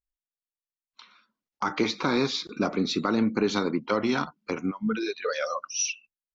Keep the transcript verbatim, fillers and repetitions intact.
Aquesta és la principal empresa de Vitòria per nombre de treballadors.